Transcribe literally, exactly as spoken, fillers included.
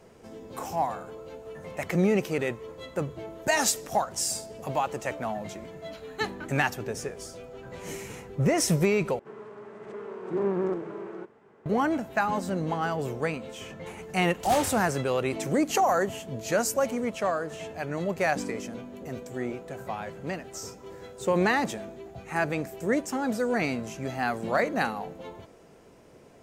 car that communicated the best parts about the technology. And that's what this is. This vehicle, one thousand miles range, and it also has the ability to recharge just like you recharge at a normal gas station in three to five minutes. So imagine having three times the range you have right now